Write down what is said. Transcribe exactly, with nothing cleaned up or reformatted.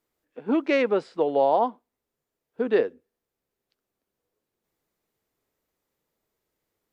Who gave us the law? Who did?